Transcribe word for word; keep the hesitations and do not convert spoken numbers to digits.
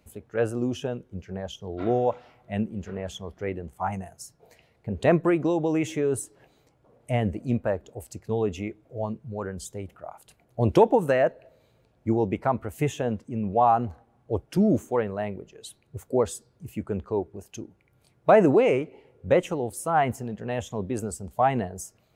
conflict resolution, international law, and international trade and finance, contemporary global issues, and the impact of technology on modern statecraft. On top of that, you will become proficient in one or two foreign languages, of course, if you can cope with two. By the way, Bachelor of Science in International Business and Finance